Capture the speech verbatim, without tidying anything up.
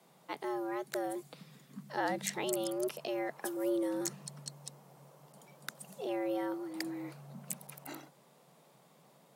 Uh, we're at the uh, training air arena area, whatever.